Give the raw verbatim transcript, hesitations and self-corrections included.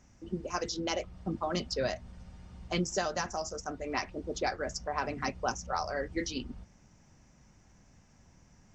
can have a genetic component to it. And so that's also something that can put you at risk for having high cholesterol or your genes.